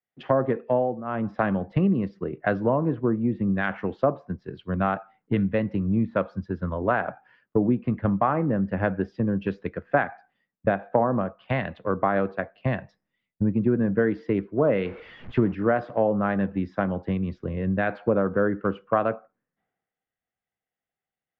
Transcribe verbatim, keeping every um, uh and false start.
target all nine simultaneously, as long as we're using natural substances. We're not inventing new substances in the lab, but we can combine them to have the synergistic effect that pharma can't or biotech can't. And we can do it in a very safe way to address all nine of these simultaneously. And that's what our very first product